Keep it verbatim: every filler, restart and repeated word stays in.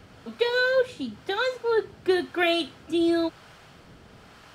Though she does look a great deal